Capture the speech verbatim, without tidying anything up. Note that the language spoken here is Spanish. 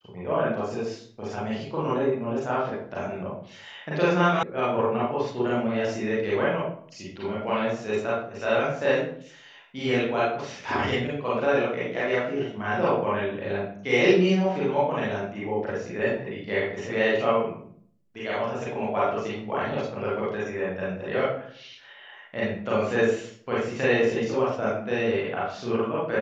consumidor. Entonces, pues, a México no le no le estaba afectando. Entonces, nada más agarró una postura muy así de que, bueno, si tú me pones esta ese arancel, y el cual, pues, estaba yendo en contra de lo que él ya había firmado con el el an que él mismo firmó con el antiguo presidente, y que que se había hecho aún, digamos, hace como cuatro o cinco años, cuando él fue presidente anterior. Entonces, pues sí, se se hizo bastante absurdo,